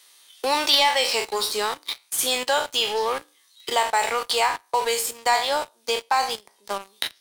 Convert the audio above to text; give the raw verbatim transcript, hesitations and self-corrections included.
un día de ejecución, siendo Tyburn la parroquia o vecindario de Paddington.